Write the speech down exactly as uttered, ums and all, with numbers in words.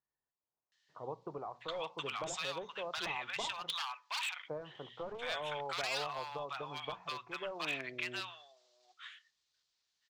خبطته بالعصايه واخد البلح يا باشا واطلع على البحر، فاهم، في القريه اه بقى واقعد بقى قدام البحر كده و